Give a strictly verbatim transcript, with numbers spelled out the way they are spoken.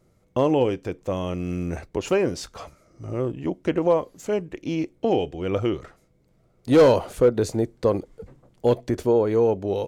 aloitetaan på svenska. Jocke, du var född i Åbo, eller hur? Ja, föddes nittonhundraåttiotvå i Åbo